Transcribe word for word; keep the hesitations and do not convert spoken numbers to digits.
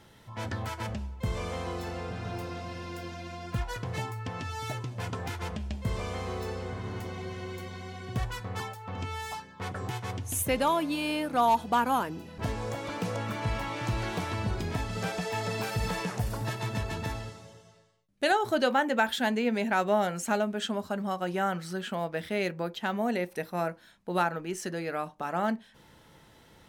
صدای راهبران. به نام خداوند بخشنده مهربان. سلام به شما خانم ها آقایان، روز شما بخیر. با کمال افتخار با برنامه صدای راهبران